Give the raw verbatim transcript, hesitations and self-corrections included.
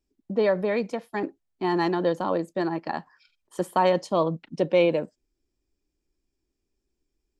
they are very different. And I know there's always been like a societal debate of